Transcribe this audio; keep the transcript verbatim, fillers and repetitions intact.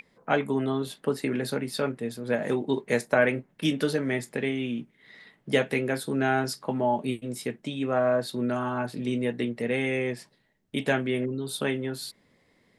algunos posibles horizontes, o sea, u- u- estar en quinto semestre y ya tengas unas como iniciativas, unas líneas de interés y también unos sueños